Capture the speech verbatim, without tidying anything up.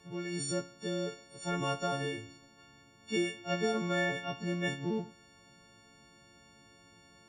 बोले सत्य फरमाता है कि अगर मैं अपने महबूब